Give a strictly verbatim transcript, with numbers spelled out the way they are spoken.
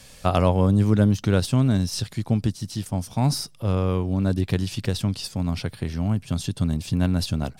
Alors au niveau de la musculation, on a un circuit compétitif en France euh, où on a des qualifications qui se font dans chaque région et puis ensuite on a une finale nationale.